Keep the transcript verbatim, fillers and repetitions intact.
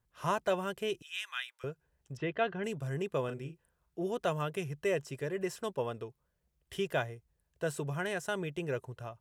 हा तव्हां खे ईएमआई बि जेका घणी भरणी पवंदी उहो तव्हां खे हिते अची करे ॾिसणो पवंदो। ठीक आहे त सुभाणे असां मीटिंग रखूं था।